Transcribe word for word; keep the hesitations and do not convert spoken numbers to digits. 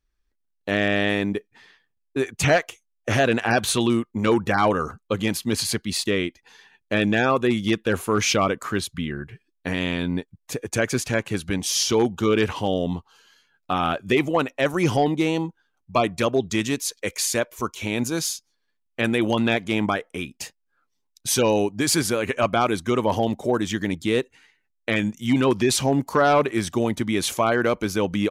And Tech had an absolute no-doubter against Mississippi State, and now they get their first shot at Chris Beard. And t- Texas Tech has been so good at home. Uh, they've won every home game by double digits except for Kansas, and they won that game by eight. So this is like about as good of a home court as you're going to get. And you know this home crowd is going to be as fired up as they'll be